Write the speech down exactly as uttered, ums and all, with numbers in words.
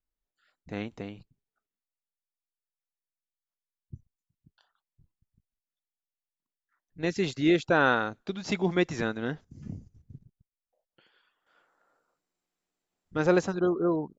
Tem, tem. Nesses dias tá tudo se gourmetizando, né? Mas, Alessandro, eu, eu-